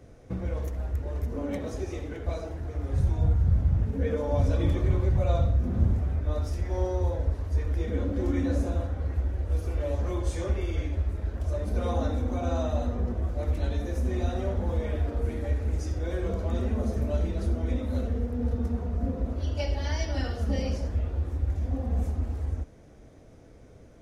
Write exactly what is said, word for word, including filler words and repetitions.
Pero problemas que siempre pasan, que no estuvo, pero va a salir yo creo que para máximo septiembre, octubre ya está nuestra nueva producción y estamos trabajando para a finales de este año o el primer principio del otro año hacer una gira sudamericana. ¿Y qué trae de nuevo este disco?